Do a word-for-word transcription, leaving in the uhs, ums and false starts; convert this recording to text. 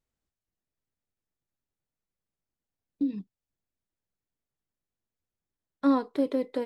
嗯，哦，对对对。